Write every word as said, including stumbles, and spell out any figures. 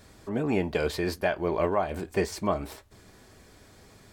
million doses that will arrive this month.